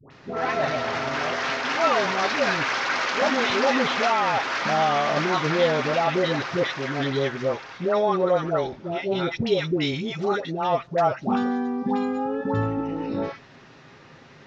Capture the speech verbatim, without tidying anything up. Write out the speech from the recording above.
Oh my goodness. Let me, let me try uh, a move here that I did in the system many years ago. No one will ever know. In the P F D, you heard it now, it's